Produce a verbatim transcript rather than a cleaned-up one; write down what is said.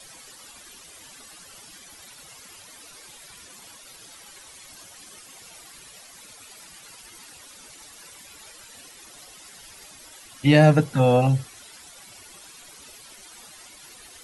Iya betul.